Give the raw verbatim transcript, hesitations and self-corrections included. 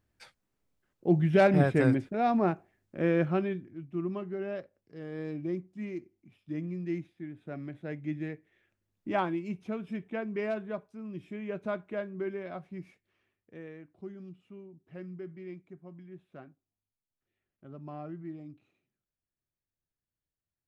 O güzel bir Evet, şey evet. mesela ama e, hani duruma göre e, renkli rengini değiştirirsen mesela gece yani iç çalışırken beyaz yaptığın ışığı yatarken böyle hafif e, koyumsu pembe bir renk yapabilirsen ya da mavi bir renk